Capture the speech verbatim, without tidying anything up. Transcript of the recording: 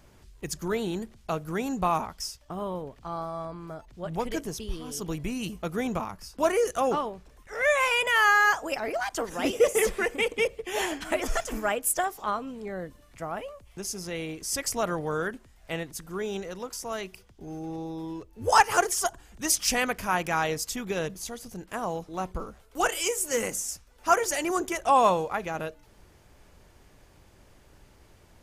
It's green. A green box. Oh, um, what, what could, could this be? possibly be? A green box. What is? Oh. Oh. Raina! Wait, are you allowed to write? Are you allowed to write stuff on your drawing? This is a six-letter word, and it's green. It looks like... What? How did... So this Chamakai guy is too good. It starts with an L. Leper. What is this? How does anyone get... Oh, I got it.